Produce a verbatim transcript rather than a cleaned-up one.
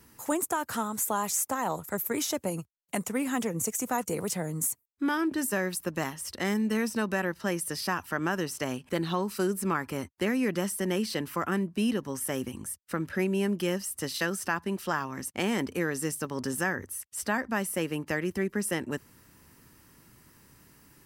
Quince.com slash style for free shipping and three sixty-five day returns. Mom deserves the best, and there's no better place to shop for Mother's Day than Whole Foods Market. They're your destination for unbeatable savings, from premium gifts to show-stopping flowers and irresistible desserts. Start by saving thirty-three percent with